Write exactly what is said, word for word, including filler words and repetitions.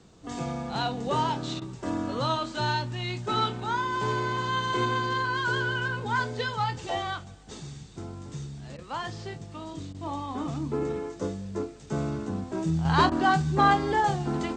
I watch those I think goodbye. What do I care if icicles form? I've got my love to